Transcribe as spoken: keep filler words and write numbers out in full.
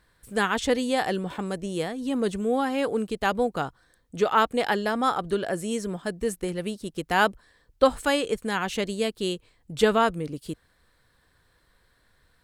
اثنا عشریہ المحمدیہ یہ مجموعہ ہے ان کتابوں کا جو آپ نے علامہ عبدالعزیز محدث دہلوی کی کتاب تحفہ اثنا عشریہ کے جواب میں لکھی۔